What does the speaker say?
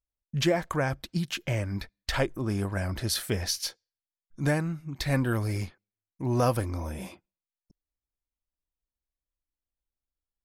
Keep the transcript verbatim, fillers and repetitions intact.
Jack wrapped each end tightly around his fists, then tenderly, lovingly.